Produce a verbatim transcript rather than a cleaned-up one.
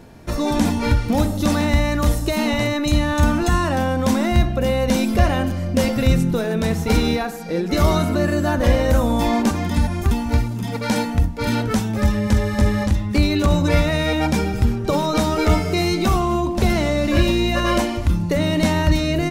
Mucho menos que me hablaran o me predicaran de Cristo el Mesías, el Dios verdadero. Y logré todo lo que yo quería. Tenía dinero